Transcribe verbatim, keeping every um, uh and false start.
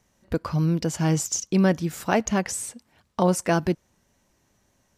bekommen. Das heißt, immer die Freitagsausgabe